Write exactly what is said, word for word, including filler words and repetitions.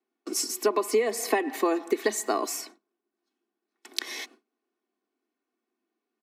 strabasiøs ferd for de fleste av oss.